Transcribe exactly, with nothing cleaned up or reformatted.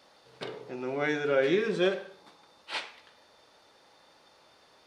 And the way that I use it